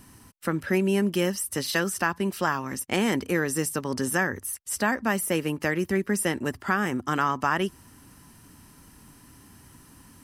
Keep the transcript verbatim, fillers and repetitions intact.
From premium gifts to show-stopping flowers and irresistible desserts, start by saving thirty-three percent with Prime on all body